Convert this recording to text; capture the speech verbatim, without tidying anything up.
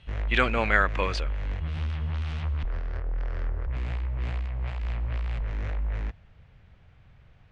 You don't know Mariposa.